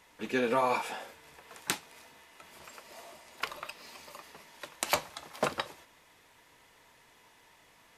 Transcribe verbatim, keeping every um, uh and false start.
to get it off.